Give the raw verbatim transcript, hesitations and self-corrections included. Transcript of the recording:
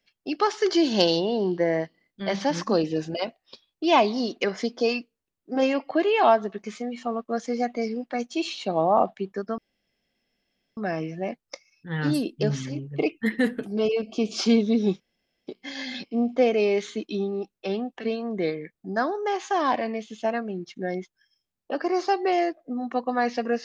Imposto de renda, essas Uhum. coisas, né. E aí eu fiquei meio curiosa, porque você me falou que você já teve um pet shop e tudo mais, né. Ah, E eu sim. sempre meio que tive interesse em empreender, não nessa área necessariamente, mas eu queria saber um pouco mais sobre a